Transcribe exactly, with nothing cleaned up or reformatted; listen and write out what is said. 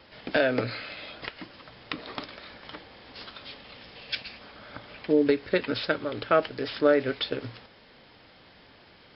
um, we'll be putting something on top of this later to